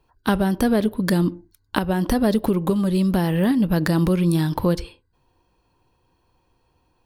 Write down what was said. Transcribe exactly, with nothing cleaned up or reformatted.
Abantu abarikugamba abantu abarikuruga omuri mbarara nibagamba Orunyankore.